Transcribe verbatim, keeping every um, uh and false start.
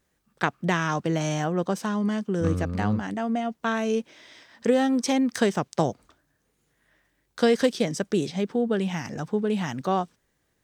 กับดาวไปแล้วแล้วก็เศร้ามากเลยกับดาวหมาดาวแมวไปเรื่องเช่นเคยสอบตกเคยเคยเขียนสปีชให้ผู้บริหารแล้วผู้บริหารก็